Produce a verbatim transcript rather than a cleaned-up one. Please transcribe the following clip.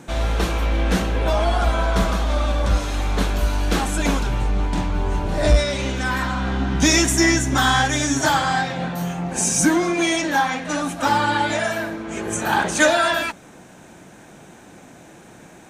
Hey now, this is my desire. Consume me like a fire. It's not just